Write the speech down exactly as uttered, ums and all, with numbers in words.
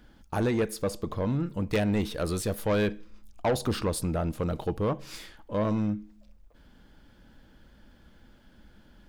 alle jetzt was bekommen und der nicht. Also ist ja voll ausgeschlossen dann von der Gruppe. Ähm,